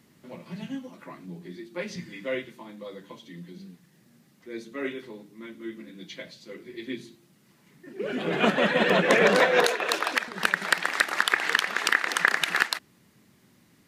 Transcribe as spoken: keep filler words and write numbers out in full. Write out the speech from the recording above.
Well, I don't know what a crime walk is. It's basically very defined by the costume, because mm. there's very little movement in the chest, so it is...